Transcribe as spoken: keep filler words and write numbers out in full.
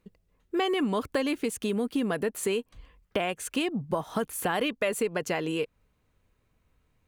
میں نے مختلف اسکیموں کی مدد سے ٹیکس کے بہت سارے پیسے بچا لیے۔